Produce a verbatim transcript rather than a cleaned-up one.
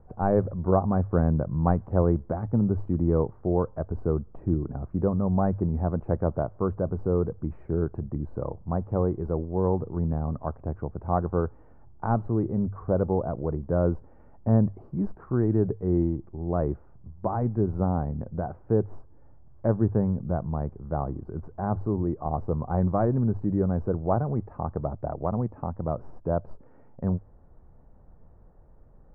I've brought my friend Mike Kelly back into the studio for episode two. Now, if you don't know Mike and you haven't checked out that first episode, be sure to do so. Mike Kelly is a world-renowned architectural photographer, absolutely incredible at what he does, and he's created a life by design that fits everything that Mike values. It's absolutely awesome. I invited him in the studio and I said, why don't we talk about that? Why don't we talk about steps and